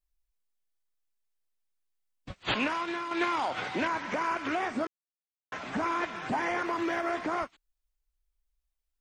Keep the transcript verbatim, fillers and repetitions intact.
No, no, no. Not God bless America. God damn America.